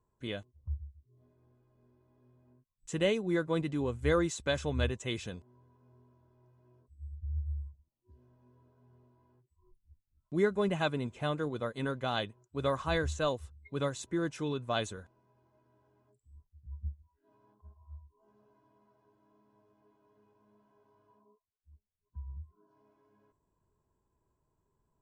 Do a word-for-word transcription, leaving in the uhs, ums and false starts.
Pia. Today we are going to do a very special meditation. We are going to have an encounter with our inner guide, with our higher self, with our spiritual advisor.